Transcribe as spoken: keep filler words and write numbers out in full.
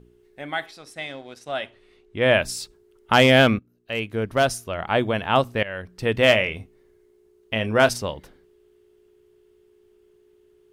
And Microsoft saying it was like, yes, I am a good wrestler. I went out there today and wrestled.